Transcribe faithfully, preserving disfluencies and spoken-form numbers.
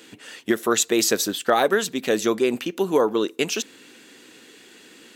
your first base of subscribers because you'll gain people who are really interested